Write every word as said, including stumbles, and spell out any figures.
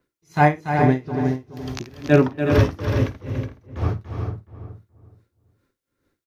side में तुम्हें